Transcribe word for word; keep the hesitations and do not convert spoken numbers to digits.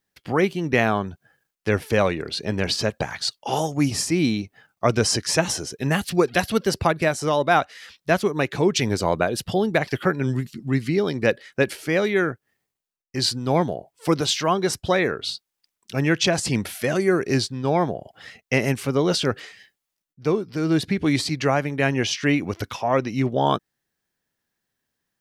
breaking down their failures and their setbacks. All we see are the successes. And that's what that's what this podcast is all about. That's what my coaching is all about. It's pulling back the curtain and re- revealing that that failure is normal for the strongest players on your chess team. Failure is normal. And, and for the listener, those, those people you see driving down your street with the car that you want,